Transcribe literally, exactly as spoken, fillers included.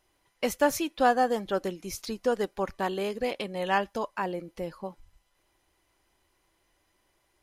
Está situada dentro del distrito de Portalegre en el Alto Alentejo.